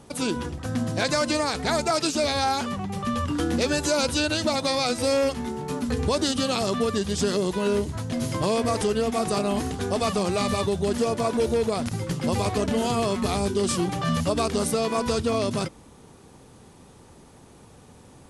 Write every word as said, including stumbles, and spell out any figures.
ẹjẹ́ ojú náà káwọn tó tún ṣe bàbá èmi tí ọtí nígbà kan wà so mo ti jí náà mo ti jí ṣe ogun rẹ ọba tó ní ọba tàná ọba tó ńlá ọba gbogbo ọjọ́ ọba gbogbo gbà ọba tó dún ọba tó ṣù ọba tó sẹ́ ọba tó jọ ọba.